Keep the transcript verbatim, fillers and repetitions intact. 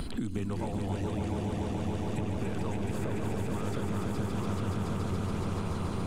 U bent nog allemaal heel...